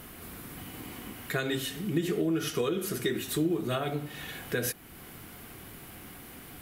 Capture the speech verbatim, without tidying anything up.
kann ich nicht ohne Stolz, das gebe ich zu, sagen, dass